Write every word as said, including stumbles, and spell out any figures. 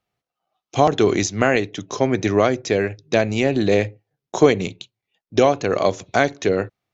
Pardo is married to comedy writer Danielle Koenig, daughter of actor